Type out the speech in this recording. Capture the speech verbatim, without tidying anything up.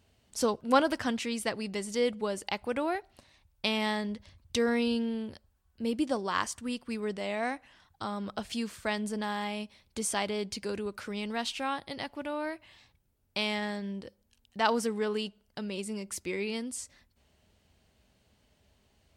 So one of the countries that we visited was Ecuador, and during maybe the last week we were there, um, a few friends and I decided to go to a Korean restaurant in Ecuador, and that was a really amazing experience.